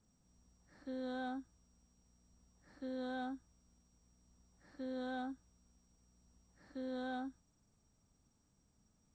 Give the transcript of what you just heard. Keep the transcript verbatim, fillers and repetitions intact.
喝喝喝喝